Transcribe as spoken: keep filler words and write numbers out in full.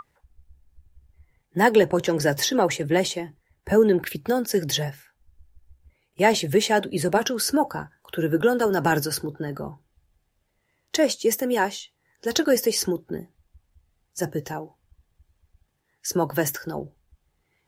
Nagle pociąg zatrzymał się w lesie, pełnym kwitnących drzew. Jaś wysiadł i zobaczył smoka, który wyglądał na bardzo smutnego. — Cześć, jestem Jaś. Dlaczego jesteś smutny? — zapytał. Smok westchnął.